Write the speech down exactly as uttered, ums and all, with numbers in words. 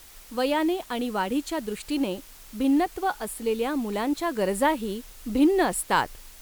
वयाने आणि वाढीच्या दृष्टीने भिन्नत्व असलेल्या मुलांच्या गरजाही भिन्न असतात.